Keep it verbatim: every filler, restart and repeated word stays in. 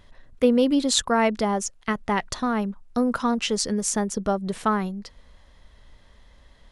They may be described as, at that time, unconscious in the sense above defined.